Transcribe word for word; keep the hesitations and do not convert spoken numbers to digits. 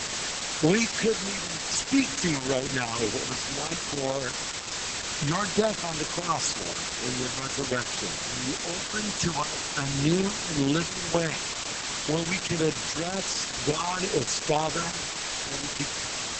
We couldn't even speak to you right now if it was not for your death on the cross, Lord, and your resurrection. And you open to us a new and living way where we can address God as Father, and we can